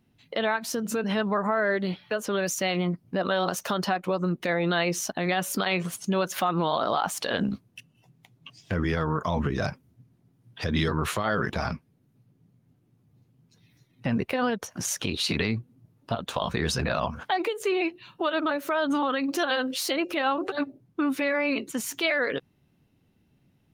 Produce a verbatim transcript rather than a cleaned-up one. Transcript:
interactions with him were hard. That's what I was saying, that my last contact wasn't very nice. I guess nice knew it's fun while it lasted. Have you ever, oh yeah, have you ever fired a gun? And we went skeet shooting about twelve years ago. I could see one of my friends wanting to shake him. I'm very scared.